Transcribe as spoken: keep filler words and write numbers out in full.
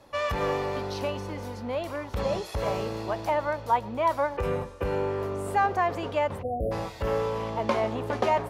He chases his neighbors, they say whatever, like never. Sometimes he gets them, and then he forgets